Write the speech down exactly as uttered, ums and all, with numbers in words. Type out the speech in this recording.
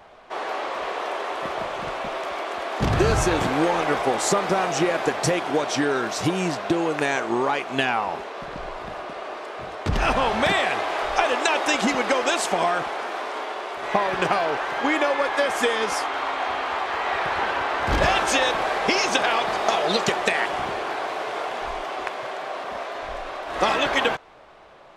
This is wonderful. Sometimes you have to take what's yours. He's doing that right now. Oh, man. I did not think he would go this far. Oh, no. We know what this is. That's it. He's out. Oh, look at that. Oh, look at the...